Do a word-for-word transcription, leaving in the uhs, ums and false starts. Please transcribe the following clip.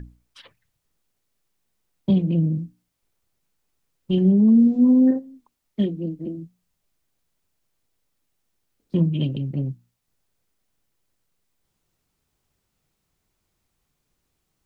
うんうん。うーん。うんうんうん。うんうんうんうん。